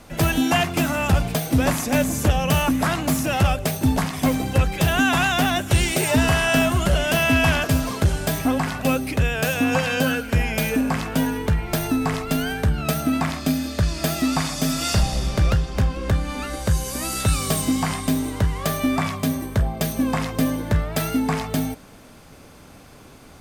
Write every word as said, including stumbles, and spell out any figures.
بس هالصراحة انساك حبك آذية حبك آذية